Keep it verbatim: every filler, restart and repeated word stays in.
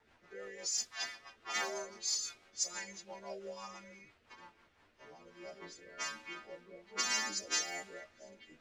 various forms, Science one oh one, a lot of the others there, and people are doing these elaborate, funky